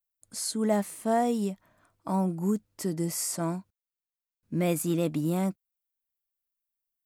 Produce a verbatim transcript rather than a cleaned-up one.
sous la feuille en gouttes de sang, mais il est bien